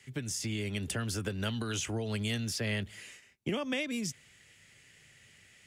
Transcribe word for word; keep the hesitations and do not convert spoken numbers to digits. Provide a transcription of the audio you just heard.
we've been seeing in terms of the numbers rolling in saying, you know what, maybe